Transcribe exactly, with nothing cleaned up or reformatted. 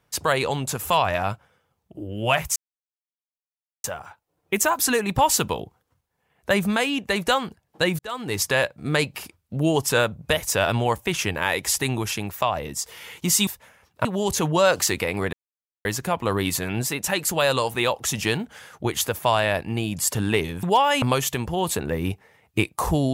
spray onto fire wetter. It's absolutely possible. They've made, they've done, they've done this to make water better and more efficient at extinguishing fires. You see, how water works at getting rid of there's a couple of reasons. It takes away a lot of the oxygen which the fire needs to live. Why? Most importantly, it cools